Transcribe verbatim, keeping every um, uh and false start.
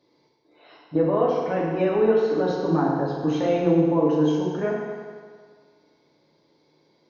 Llavors ratlleu-hi les tomates, poseu-hi un pols de sucre